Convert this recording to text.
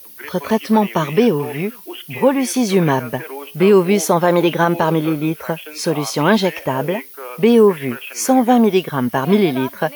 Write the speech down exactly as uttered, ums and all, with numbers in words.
Traitement par Beovu, brolucizumab. Beovu cent vingt milligrammes par millilitre, solution injectable. Beovu cent vingt milligrammes par millilitre,